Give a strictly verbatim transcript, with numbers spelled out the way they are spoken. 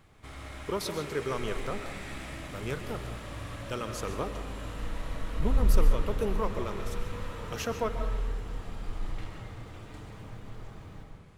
Vreau să vă întreb, l-am iertat? L-am iertat. Dar l-am salvat? Nu l-am salvat, tot în groapă l-am lăsat. Așa poate...